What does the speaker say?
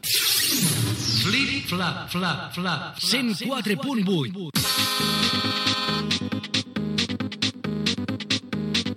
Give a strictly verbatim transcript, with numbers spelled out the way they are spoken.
Flip Flap Flap Flap cent quatre punt vuit.